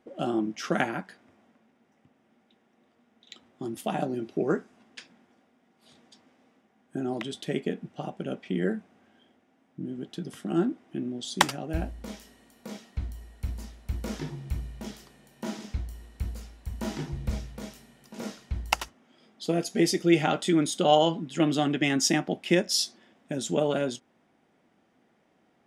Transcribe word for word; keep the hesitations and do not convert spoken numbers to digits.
um, track on file import. And I'll just take it and pop it up here, move it to the front, and we'll see how that. So that's basically how to install Drums on Demand sample kits, as well as